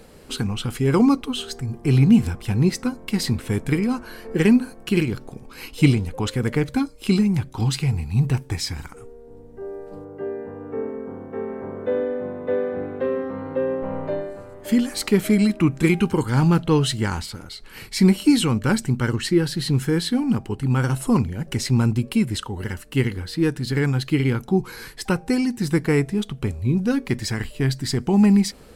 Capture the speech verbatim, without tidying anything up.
σε ενός αφιερώματος στην Ελληνίδα πιανίστα και συνθέτρια Ρένα Κυριακού, χίλια εννιακόσια δεκαεπτά με χίλια εννιακόσια ενενήντα τέσσερα. Φίλες και φίλοι του τρίτου προγράμματος, γεια σας. Συνεχίζοντας την παρουσίαση συνθέσεων από τη μαραθώνια και σημαντική δισκογραφική εργασία της Ρένας Κυριακού στα τέλη της δεκαετίας του πενήντα και τις αρχές της επόμενης,